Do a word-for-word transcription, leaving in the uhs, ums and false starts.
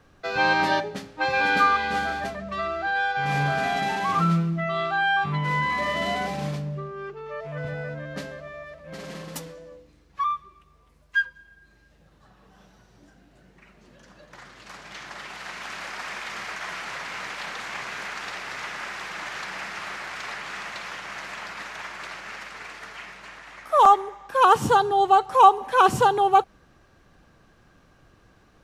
Casanova, komm, Casanova.